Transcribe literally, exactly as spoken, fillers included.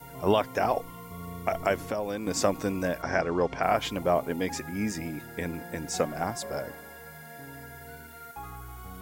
I lucked out. I, I fell into something that I had a real passion about. It makes it easy in, in some aspect.